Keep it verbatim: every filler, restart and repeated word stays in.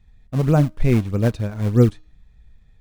On the blank page of a letter I wrote,